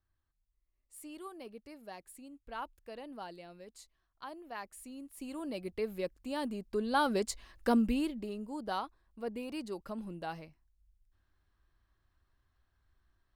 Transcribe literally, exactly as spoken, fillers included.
Seronegative vaccine ਪ੍ਰਾਪਤ ਕਰਨ ਵਾਲਿਆਂ ਵਿੱਚ ਅਣ ਵੈਕਸੀਨ ਸੀਰੋਨੈਗੇਟਿਵ ਵਿਅਕਤੀਆਂ ਦੀ ਤੁਲਨਾ ਵਿੱਚ ਗੰਭੀਰ ਡੇਂਗੂ ਦਾ ਵਧੇਰੇ ਜੋਖਮ ਹੁੰਦਾ ਹੈ।